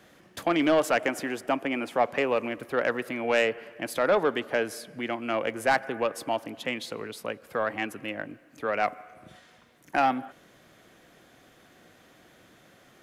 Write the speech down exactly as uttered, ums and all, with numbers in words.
twenty milliseconds, you're just dumping in this raw payload, and we have to throw everything away and start over because we don't know exactly what small thing changed, so we're just like throw our hands in the air and throw it out. Um,